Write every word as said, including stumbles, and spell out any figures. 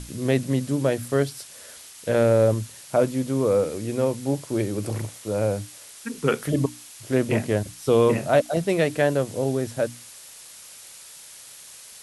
made me do my first. Um, how do you do? Uh, you know, book with uh, Flipbook. Flipbook. Flipbook. Yeah. Yeah. So yeah. I I think I kind of always had